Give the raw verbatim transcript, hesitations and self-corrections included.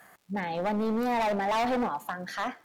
ไหนวันนี้มีอะไรมาเล่าให้หมอฟังคะ